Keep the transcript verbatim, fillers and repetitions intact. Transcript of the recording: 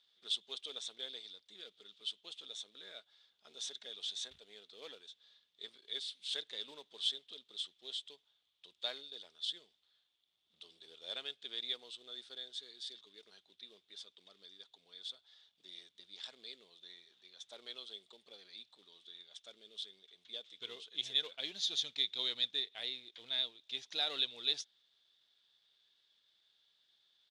presupuesto de la Asamblea Legislativa, pero el presupuesto de la Asamblea anda cerca de los sesenta millones de dólares. Es, es cerca del uno por ciento del presupuesto total de la nación. Donde verdaderamente veríamos una diferencia es si el gobierno ejecutivo empieza a tomar medidas como esa, de, de viajar menos, de, de gastar menos en compra de vehículos, de gastar menos en, en viáticos. Pero, etcétera. Ingeniero, hay una situación que, que obviamente hay una que es claro, le molesta.